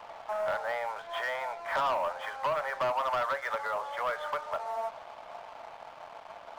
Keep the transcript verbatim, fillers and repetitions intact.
Her name's Jane Cowan. She's brought to me by one of my regular girls, Joyce Whitman.